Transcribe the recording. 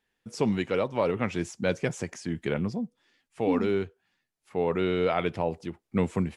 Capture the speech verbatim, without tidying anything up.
Et sommervikariat varer jo kanskje, jeg vet ikke, seks uker eller noe sånt. Får du, får du ærlig talt gjort noe fornuftig